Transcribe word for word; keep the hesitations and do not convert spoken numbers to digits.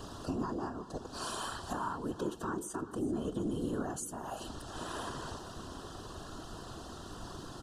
Okay, not know, but uh, we did find something made in the U S A.